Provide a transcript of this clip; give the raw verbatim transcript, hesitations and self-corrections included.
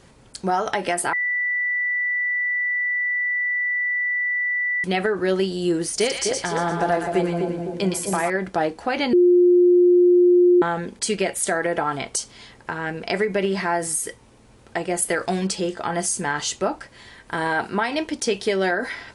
well, I guess I never really used it, um, but I've been inspired by quite a um, to get started on it. Um, everybody has, I guess, their own take on a smash book. Uh, mine in particular,